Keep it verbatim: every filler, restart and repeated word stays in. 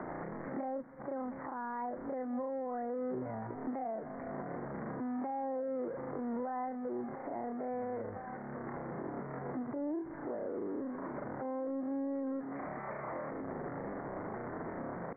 they still fight. They're boys, yeah. but they love each other deeply. And you